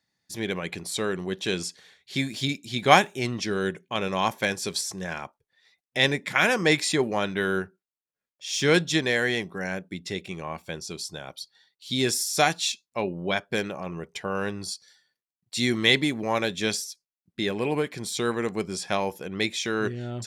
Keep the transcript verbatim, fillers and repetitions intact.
me to my concern, which is he he he got injured on an offensive snap, and it kind of makes you wonder, should Janarion Grant be taking offensive snaps? He is such a weapon on returns. Do you maybe want to just be a little bit conservative with his health and make sure yeah.